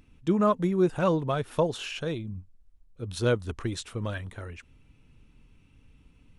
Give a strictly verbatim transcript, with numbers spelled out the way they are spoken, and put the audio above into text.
"Do not be withheld by false shame," observed the priest for my encouragement.